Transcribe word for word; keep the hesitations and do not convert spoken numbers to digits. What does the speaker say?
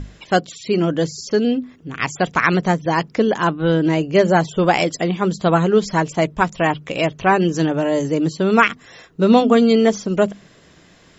ፈቱ ሲኖዶስን ንዓሰርተ ዓመታት ዝኣክል ኣብ ናይ ገዛ ሱባኤ ጸኒሖም ዝተባህሉ ሳልሳይ ፓትርያርክ ኤርትራን ዝነበረ ዘይምስምማዕ ብመንጎኝነት ስምረት